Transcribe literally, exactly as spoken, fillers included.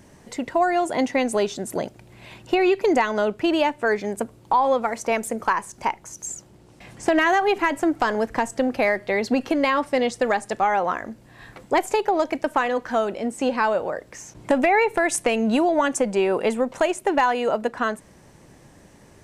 Tutorials and Translations link. Here you can download P D F versions of all of our Stamps and Class texts. So now that we've had some fun with custom characters, we can now finish the rest of our alarm. Let's take a look at the final code and see how it works. The very first thing you will want to do is replace the value of the constant